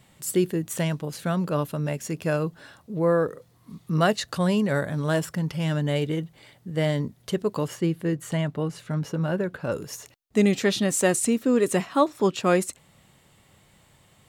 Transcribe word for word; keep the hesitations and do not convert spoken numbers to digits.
seafood samples from Gulf of Mexico were much cleaner and less contaminated than typical seafood samples from some other coasts. The nutritionist says seafood is a healthful choice.